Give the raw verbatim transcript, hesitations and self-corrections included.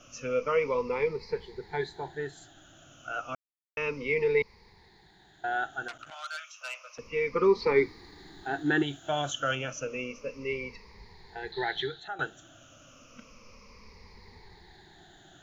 who are very well known, such as the Post Office, uh, I B M, Unilever, uh, and Ocado, to name but a few, but also uh, many fast-growing S M Es that need uh, graduate talent.